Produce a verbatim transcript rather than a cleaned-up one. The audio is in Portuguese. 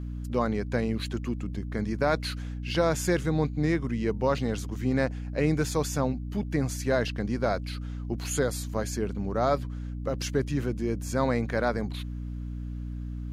Macedónia têm o estatuto de candidatos, já a Sérvia, Montenegro e a Bósnia-Herzegovina ainda só são potenciais candidatos. O processo vai ser demorado, a perspectiva de adesão é encarada em